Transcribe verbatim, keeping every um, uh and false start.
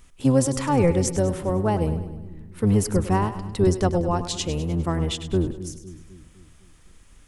He was attired as though for a wedding, from his cravat to his double watch chain and varnished boots.